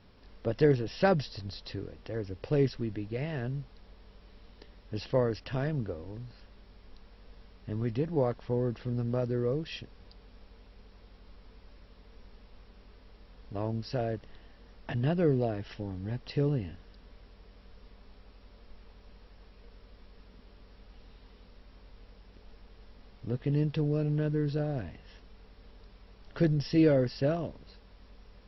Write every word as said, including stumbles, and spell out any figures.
But there's a substance to it. There's a place we began as far as time goes. And we did walk forward from the Mother Ocean. Alongside another life form, reptilian. Looking into one another's eyes. Couldn't see ourselves.